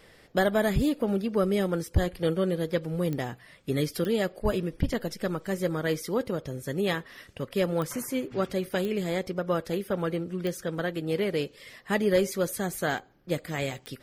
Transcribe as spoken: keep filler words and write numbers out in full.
Barabara hii kwa mujibu wa meya wa manispaa ya Kinondoni Rajabu Mwenda ina historia ya kuwa imepita katika makazi ya marais wote wa Tanzania tokea muasisi wa taifa hili hayati baba wa taifa Mwalimu Julius Kambarage Nyerere hadi rais wa sasa Jakaya Kikwete.